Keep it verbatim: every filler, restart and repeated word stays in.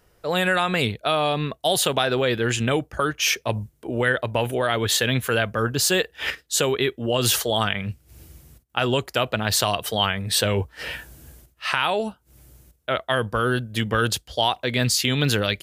It landed on me. Um, also, by the way, there's no perch ab where above where I was sitting for that bird to sit. So it was flying. I looked up and I saw it flying. So how are bird do birds plot against humans, or like